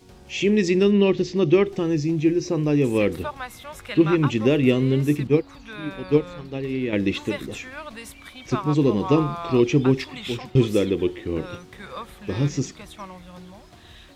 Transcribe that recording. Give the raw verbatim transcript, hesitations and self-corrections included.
Şimdi zindanın ortasında dört tane zincirli sandalye vardı. Ruhemciler yanlarındaki dört kişiyi o dört sandalyeye yerleştirdiler. Sıkmaz olan adam Crouch'a boş, boş gözlerle bakıyordu. Daha sık